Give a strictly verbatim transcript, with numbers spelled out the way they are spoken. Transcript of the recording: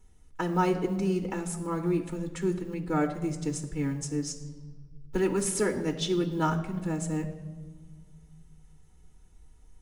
I might indeed ask Marguerite for the truth in regard to these disappearances, but it was certain that she would not confess it.